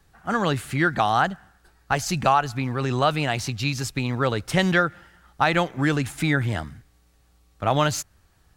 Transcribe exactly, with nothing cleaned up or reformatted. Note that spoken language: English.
I don't really fear God. I see God as being really loving. I see Jesus being really tender. I don't really fear him. But I want to